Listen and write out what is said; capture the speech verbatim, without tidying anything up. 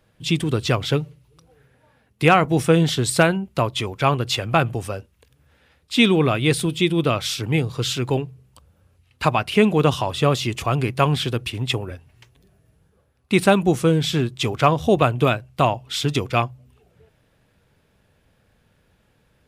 基督的降生。第二部分是三到九章的前半部分，记录了耶稣基督的使命和事工，他把天国的好消息传给当时的贫穷人。第三部分是九章后半段到十九章。